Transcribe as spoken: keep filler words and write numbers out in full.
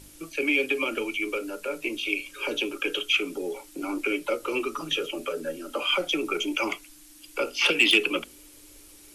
Semi and demand of Jimbanata, Tinchi, Hajing get a chimbo, non to it, Ganga conscious on Banana, the Hajing Gajintan. That's a legitimate.